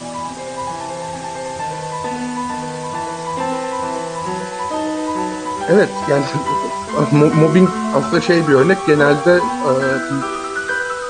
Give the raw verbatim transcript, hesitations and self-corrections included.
Evet, yani mobbing aslında şey bir örnek. Genelde e,